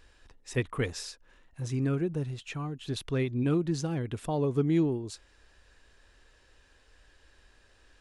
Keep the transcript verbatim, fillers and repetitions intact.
said Chris, as he noted that his charge displayed no desire to follow the mules.